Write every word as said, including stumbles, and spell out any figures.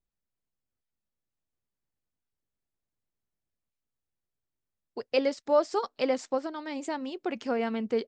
Pu- El esposo, el esposo no me dice a mí porque obviamente